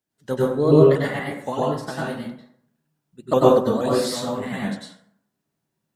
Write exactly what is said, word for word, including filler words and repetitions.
The world had fallen silent because the boy's soul had.